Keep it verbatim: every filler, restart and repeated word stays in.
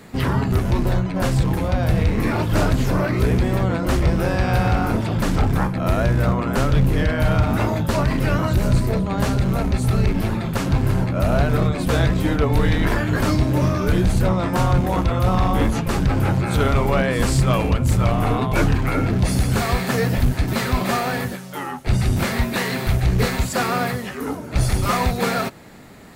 Crippled and pass away. Leave me when I leave you there. I don't have to care. Nobody does. Just close my eyes and let me sleep. I don't expect you to weep. Please tell them I want it all. Turn away slow and slow. How did you hide deep inside? Oh well.